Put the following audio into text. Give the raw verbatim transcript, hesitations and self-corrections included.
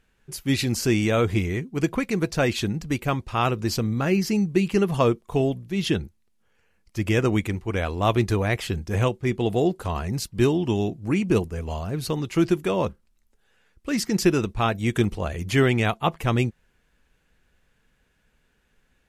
It's Vision C E O here with a quick invitation to become part of this amazing beacon of hope called Vision. Together we can put our love into action to help people of all kinds build or rebuild their lives on the truth of God. Please consider the part you can play during our upcoming